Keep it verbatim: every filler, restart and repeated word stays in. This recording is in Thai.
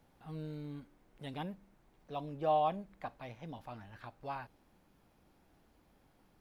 อืมอย่างนั้นลองย้อนกลับไปให้หมอฟังหน่อยนะครับว่า